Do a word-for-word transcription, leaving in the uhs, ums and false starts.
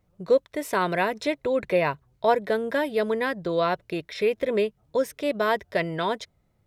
गुप्त साम्राज्य टूट गया और गंगा यमुना दोआब के क्षेत्र में उसके बाद कन्नौज